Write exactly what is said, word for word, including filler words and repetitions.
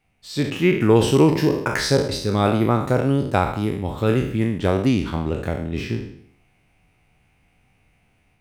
straight لوسرو چھُ اکثر استعمال یِوان کرنہٕ تاکہِ مُخٲلِف یِن جلدی حملہٕ کرنہٕ نِش